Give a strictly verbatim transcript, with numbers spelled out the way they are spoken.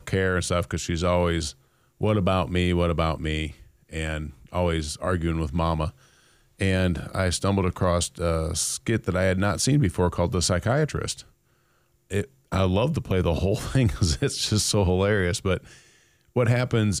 care and stuff because she's always, what about me? What about me? And always arguing with Mama. And I stumbled across a skit that I had not seen before called The Psychiatrist. It, I love to play the whole thing because it's just so hilarious. But what happens